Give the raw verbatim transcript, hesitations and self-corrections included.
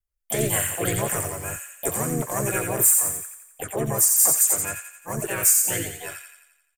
teine oli madalane ja Van Andrevorson ja kolmas sakslane Andreas Mellinger.